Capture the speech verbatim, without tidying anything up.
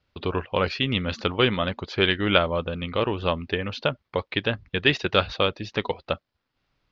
Turul oleks inimestel võimalikult selge ülevaade ning arusaam teenuste, pakkide ja teiste tähtsaadiste kohta.